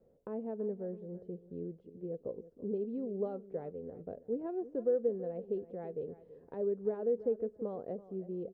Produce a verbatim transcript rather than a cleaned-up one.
I have an aversion to huge vehicles. Maybe you love driving them, but we have a Suburban that I hate driving. I would rather take a small S U V